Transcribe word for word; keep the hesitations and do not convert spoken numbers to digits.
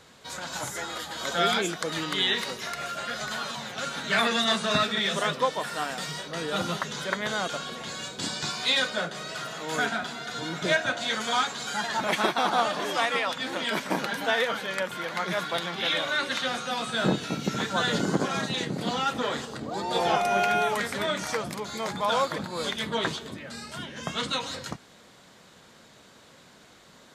А или фамилия? Я бы назвал агрессор. Прокопов, наверное. Терминатор. Этот. Этот Ермак. Устарел. Устаревшая версия Ермака с больным коленом. И у нас еще остался летающий парень молодой. Ой, сегодня еще с двух ног по локоть будет. Ну что,